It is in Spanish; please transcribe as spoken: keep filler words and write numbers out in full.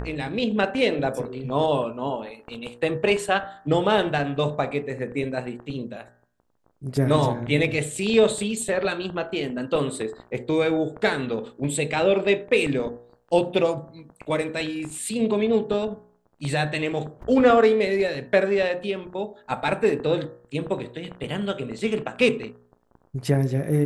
en la misma tienda, porque sí. no, no, en esta empresa no mandan dos paquetes de tiendas distintas. Ya, no, ya, tiene ya. que sí o sí ser la misma tienda. Entonces, estuve buscando un secador de pelo, otro cuarenta y cinco minutos, y ya tenemos una hora y media de pérdida de tiempo, aparte de todo el tiempo que estoy esperando a que me llegue el paquete. Ya, ya. Eh,